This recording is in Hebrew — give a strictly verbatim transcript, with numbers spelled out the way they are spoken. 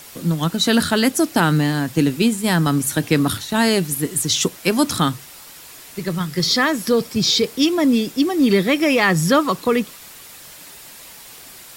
נורא קשה לחלץ אותה מהטלוויזיה, מהמשחקי מחשב, זה, זה שואב אותך. זה גם הרגשה הזאת שאם אני, אם אני לרגע יעזוב, הכל